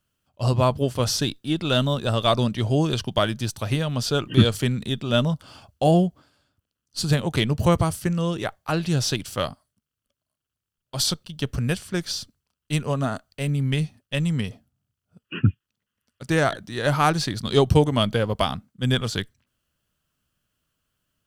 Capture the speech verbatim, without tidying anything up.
og havde bare brug for at se et eller andet. Jeg havde ret ondt i hovedet, jeg skulle bare lige distrahere mig selv ved at finde et eller andet. Og så tænkte jeg, okay, nu prøver jeg bare at finde noget, jeg aldrig har set før. Og så gik jeg på Netflix ind under anime. Anime. Og det er, jeg har aldrig set sådan noget. Jo, Pokémon, da jeg var barn, men ellers ikke.